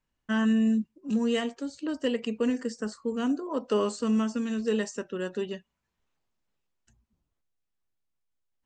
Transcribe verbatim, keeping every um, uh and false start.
¿Están muy altos los del equipo en el que estás jugando o todos son más o menos de la estatura tuya?